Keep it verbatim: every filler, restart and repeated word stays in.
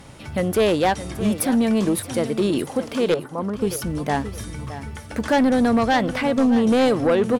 현재 약 이천 명의 노숙자들이 호텔에 머물고 있습니다. 북한으로 넘어간 탈북민의 월북